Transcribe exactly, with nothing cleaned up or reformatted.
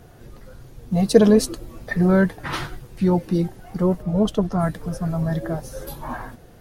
Naturalist Edward Popeig wrote most of the articles on the Americas.